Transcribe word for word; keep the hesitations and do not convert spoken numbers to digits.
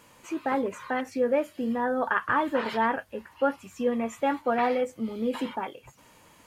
Principal espacio destinado a albergar exposiciones temporales municipales.